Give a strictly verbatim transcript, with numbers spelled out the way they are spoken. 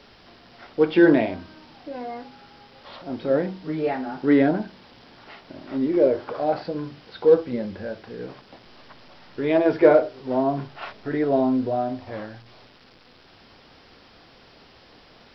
What's your name? Rihanna. I'm sorry? Rihanna. Rihanna? And you got an awesome scorpion tattoo. Rihanna's got long, pretty long blonde hair.